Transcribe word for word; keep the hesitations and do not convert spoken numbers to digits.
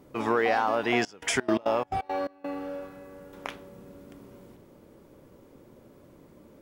of realities of true love.